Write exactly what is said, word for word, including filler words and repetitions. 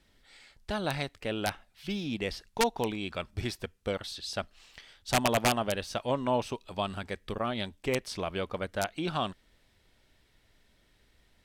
Tällä hetkellä viides koko liigan pistepörssissä. Samalla vanavedessä on noussut vanha kettu Ryan Getzlaf, joka vetää ihan